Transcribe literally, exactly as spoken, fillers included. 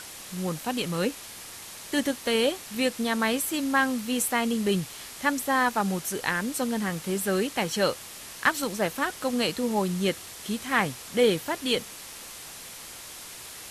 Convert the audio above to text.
nguồn phát điện mới. Từ thực tế, việc nhà máy xi măng V S I Ninh Bình tham gia vào một dự án do Ngân hàng Thế giới tài trợ, áp dụng giải pháp công nghệ thu hồi nhiệt khí thải để phát điện